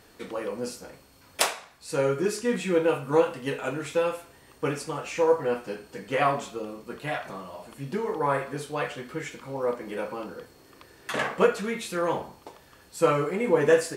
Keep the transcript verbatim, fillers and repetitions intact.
the blade on this thing. So this gives you enough grunt to get under stuff, but it's not sharp enough to, to gouge the, the Kapton off. If you do it right, this will actually push the corner up and get up under it. But to each their own. So anyway, that's the